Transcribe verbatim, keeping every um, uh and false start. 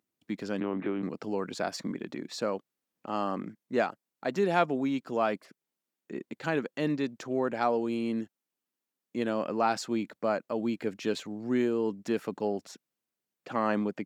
because I know I'm doing what the Lord is asking me to do. So, um, yeah, I did have a week like it, it kind of ended toward Halloween, you know, last week, but a week of just real difficult time with the